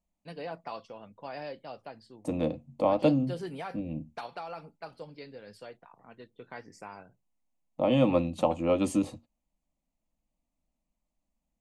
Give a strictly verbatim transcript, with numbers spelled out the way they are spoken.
那个要倒球很快，要要有战术，真的对啊，但就是你要倒到让、嗯、让中间的人摔倒，然后就就开始杀了。对啊，因为我们小学校就是